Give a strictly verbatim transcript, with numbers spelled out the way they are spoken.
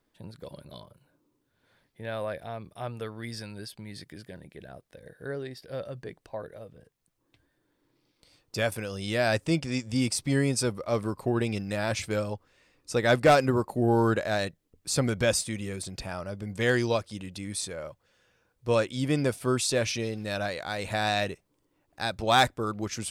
going on. You know, like I'm I'm the reason this music is going to get out there, or at least a, a big part of it. Definitely. Yeah, I think the the experience of, of recording in Nashville, it's like I've gotten to record at some of the best studios in town. I've been very lucky to do so. But even the first session that I, I had at Blackbird, which was